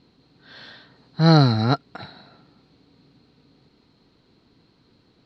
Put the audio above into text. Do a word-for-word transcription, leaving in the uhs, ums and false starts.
あーあ